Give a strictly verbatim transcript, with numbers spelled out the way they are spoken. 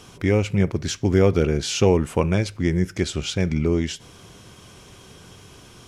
ο οποίος μία από τις σπουδαιότερες soul φωνές που γεννήθηκε στο Σεντ Λούις.